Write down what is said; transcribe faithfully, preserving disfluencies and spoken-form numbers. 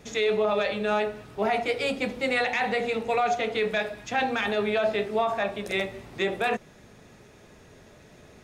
اشتبه و اینای و هی که ای که بتنی العرده که القلاش که که بعد چند معنویات واخر که ده ده بر